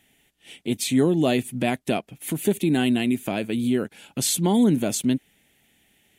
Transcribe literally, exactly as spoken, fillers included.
It's your life backed up for fifty-nine ninety-five a year, a small investment